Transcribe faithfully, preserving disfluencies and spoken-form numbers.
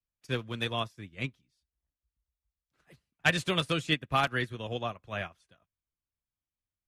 to when they lost to the Yankees. I just don't associate the Padres with a whole lot of playoff stuff.